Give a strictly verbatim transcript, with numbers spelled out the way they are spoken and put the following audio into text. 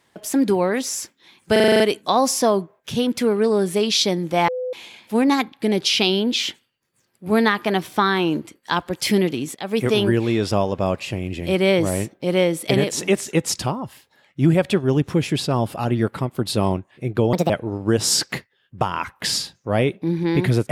up some doors, but it also came to a realization that if we're not going to change, we're not going to find opportunities. Everything. It really is all about changing. It is. Right? It is. And, and it's, it, it's, it's tough. You have to really push yourself out of your comfort zone and go into that risk box, right? Mm-hmm. Because it's